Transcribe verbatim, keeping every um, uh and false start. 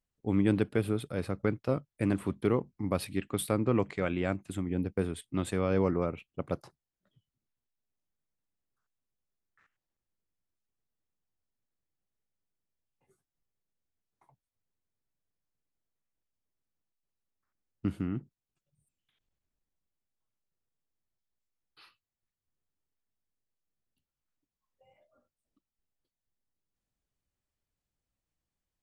un millón de pesos a esa cuenta, en el futuro va a seguir costando lo que valía antes un millón de pesos. No se va a devaluar la plata. Ujú.